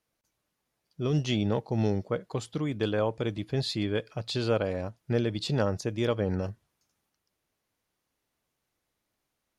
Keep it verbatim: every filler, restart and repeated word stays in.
Longino comunque costruì delle opere difensive a Cesarea, nelle vicinanze di Ravenna.